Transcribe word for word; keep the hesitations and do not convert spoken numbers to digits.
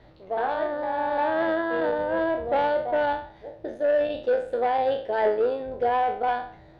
Папа, зуйте свай калингава.